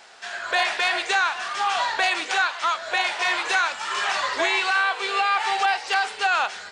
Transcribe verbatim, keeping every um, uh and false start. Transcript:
Baby, baby duck, baby duck, uh, baby, baby duck. We live, we live from Westchester.